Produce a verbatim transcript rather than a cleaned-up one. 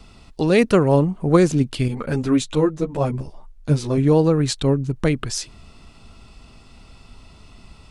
Later on, Wesley came and restored the Bible, as Loyola restored the papacy.